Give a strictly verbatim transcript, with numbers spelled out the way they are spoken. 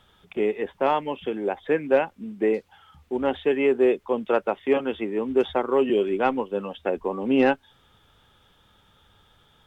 que estábamos en la senda de una serie de contrataciones y de un desarrollo, digamos, de nuestra economía